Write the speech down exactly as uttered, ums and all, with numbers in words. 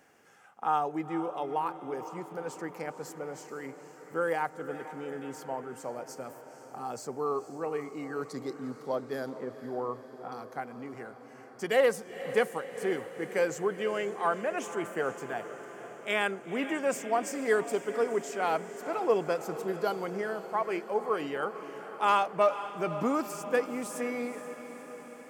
Uh, we do a lot with youth ministry, campus ministry, very active in the community, small groups, all that stuff. Uh, so we're really eager to get you plugged in if you're uh, kind of new here. Today is different too, because we're doing our ministry fair today. And we do this once a year typically, which uh, it's been a little bit since we've done one here, probably over a year. Uh, but the booths that you see